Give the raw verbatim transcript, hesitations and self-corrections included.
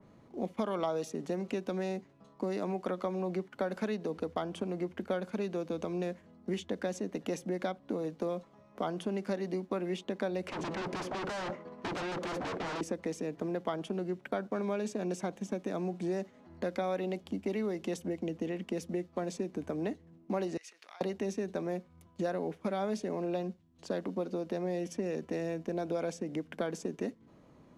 ઓફરો લાવે છે. જેમ કે તમે કોઈ અમુક રકમનું ગિફ્ટ કાર્ડ ખરીદો કે પાંચસોનું ગિફ્ટ કાર્ડ ખરીદો તો તમને વીસ ટકા છે તે કેશબેક આપતું હોય, તો પાંચસોની ખરીદી ઉપર વીસ ટકા લેખે જેટલું કેશબેક આવે એ તમને કેશબેક મળી શકે છે. તમને પાંચસોનું ગિફ્ટ કાર્ડ પણ મળે છે અને સાથે સાથે અમુક જે ટકાવારી નક્કી કરી હોય કેશબેકની તે રેટ કેશબેક પણ છે તો તમને મળી જશે. તો આ રીતે છે તમે જ્યારે ઓફર આવે છે ઓનલાઈન સાઇટ ઉપર તો તમે છે તે તેના દ્વારા છે ગિફ્ટ કાર્ડ છે તે